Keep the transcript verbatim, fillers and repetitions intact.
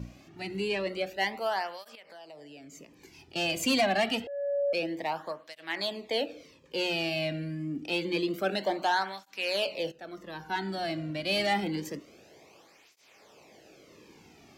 Buen día, buen día Franco, a vos y a toda la audiencia. Eh, sí, la verdad que estoy en trabajo permanente. Eh, en el informe contábamos que estamos trabajando en veredas, en el sector